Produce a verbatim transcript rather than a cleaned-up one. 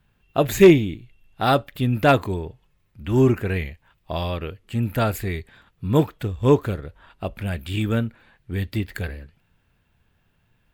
अब से ही आप चिंता को दूर करें और चिंता से मुक्त होकर अपना जीवन व्यतीत करें।